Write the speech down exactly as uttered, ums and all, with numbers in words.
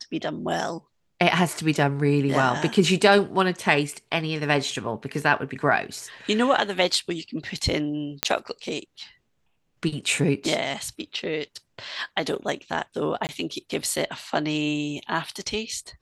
to be done well. It has to be done really yeah. well, because you don't want to taste any of the vegetable, because that would be gross. You know what other vegetable you can put in chocolate cake? Beetroot. Yes, beetroot. I don't like that though. I think it gives it a funny aftertaste.